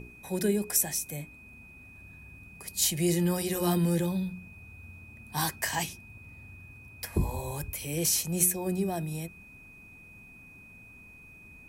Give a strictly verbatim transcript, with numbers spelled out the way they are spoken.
程よくさして、唇の色は無論赤い。到底死にそうには見えん。